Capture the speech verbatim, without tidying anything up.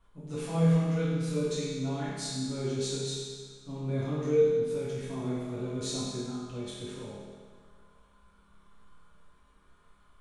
Of the five hundred thirteen knights and burgesses, only one hundred thirty-five had ever sat in that place before.